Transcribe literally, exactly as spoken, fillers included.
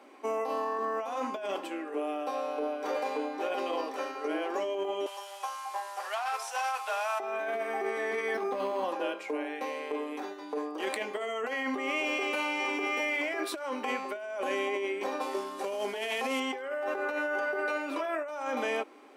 I'm bound to ride the Northern Railroad. Perhaps I'll die upon that train. You can bury me in some deep valley for many years where I may